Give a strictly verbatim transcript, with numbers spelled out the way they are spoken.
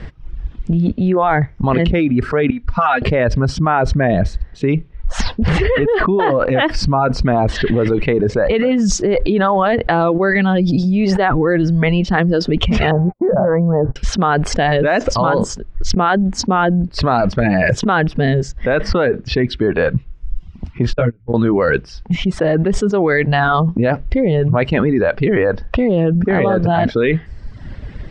Y- you are. I'm on and- a Katie Frady podcast. I'm a Smod Smash. See? It's cool if Smod Smash was okay to say. It is. It, you know what? Uh, we're going to use that word as many times as we can yeah. during this Smod Smash. That's Smod, all. Smod, Smod. Smod Smash. Smod Smash. That's what Shakespeare did. He started whole new words. He said, this is a word now. Yeah. Period. Why can't we do that? Period. Period. Period. I love that. Actually.